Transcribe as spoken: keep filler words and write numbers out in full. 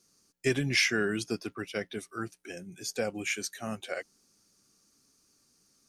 It ensures that the protective earth pin establishes contact.